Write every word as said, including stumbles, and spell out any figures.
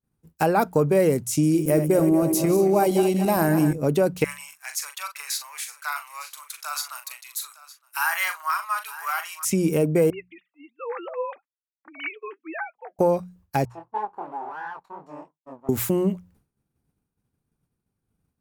alákọ̀ọ́bẹ̀rẹ̀ ti ẹgbẹ́ wọn tí ó wáyé láàrin ọjọ́ kẹrin àti ọjọ́ kẹsàn-án oṣù karùn-ún ọdún two thousand twenty-two. Ààrẹ Muhammadu Buhari ti ẹgbẹ́ A P C lọ́wọ́lọ́wọ́ ní òpè àkọ́kọ́ àti pé kò lè wá tún di ìbò fún